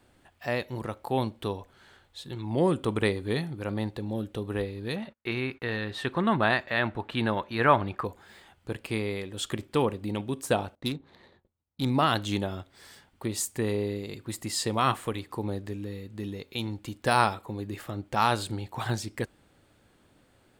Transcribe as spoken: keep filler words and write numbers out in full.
È un racconto s- molto breve, veramente molto breve, e eh, secondo me è un pochino ironico, perché lo scrittore Dino Buzzati immagina queste- questi semafori come delle, delle entità, come dei fantasmi quasi